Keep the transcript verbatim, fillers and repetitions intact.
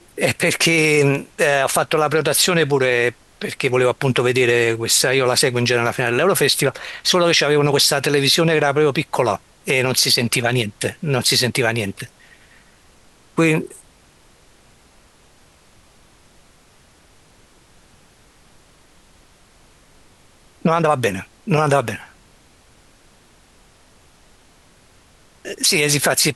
È perché eh, ho fatto la prenotazione pure perché volevo appunto vedere questa, io la seguo in genere alla fine dell'Eurofestival, solo che avevano questa televisione che era proprio piccola e non si sentiva niente, non si sentiva niente. Quindi, non andava bene, non andava bene. Eh, Sì, es- infatti,